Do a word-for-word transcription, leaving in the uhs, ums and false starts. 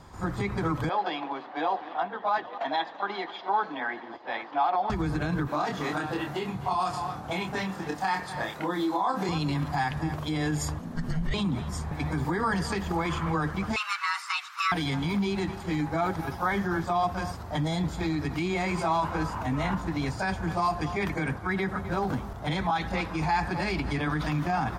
particular building was built under budget, and that's pretty extraordinary these days. Not only was it under budget, but that it didn't cost anything to the taxpayer. Where you are being impacted is convenience, because we were in a situation where if you came and you needed to go to the treasurer's office and then to the D A's office and then to the assessor's office, you had to go to three different buildings, and it might take you half a day to get everything done.